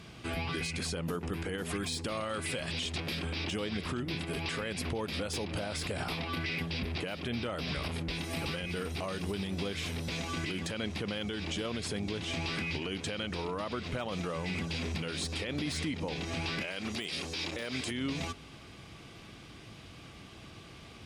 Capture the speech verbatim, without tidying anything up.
This December, prepare for Star-Fetched. Join the crew of the transport vessel Pascal. Captain Darbnoff, Commander Ardwin English, Lieutenant Commander Jonas English, Lieutenant Robert Palindrome, Nurse Candy Steeple, and me, M two